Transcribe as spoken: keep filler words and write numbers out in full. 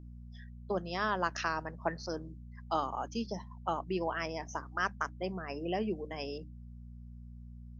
ตัวเนี้ยราคามันคอนเซิร์นเอ่อที่จะเอ่อ บี โอ ไอ อ่ะสามารถตัดได้ไหมแล้วอยู่ใน